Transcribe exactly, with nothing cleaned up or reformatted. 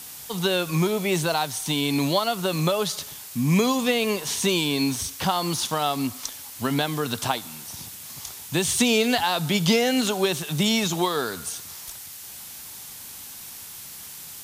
Of the movies that I've seen, one of the most moving scenes comes from Remember the Titans. This scene uh, begins with these words: